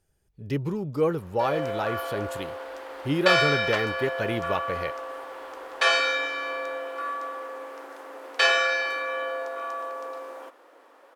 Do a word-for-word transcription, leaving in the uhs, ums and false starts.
ڈبرو گڑھ wild life sanctuary Hirakud dam کے قریب واقع ہے۔